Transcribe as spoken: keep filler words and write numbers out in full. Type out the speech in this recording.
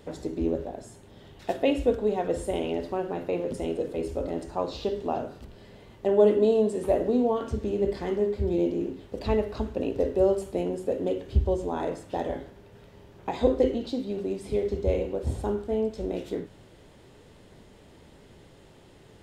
us to be with us. At Facebook, we have a saying, and it's one of my favorite sayings at Facebook, and it's called ship love. And what it means is that we want to be the kind of community, the kind of company that builds things that make people's lives better. I hope that each of you leaves here today with something to make your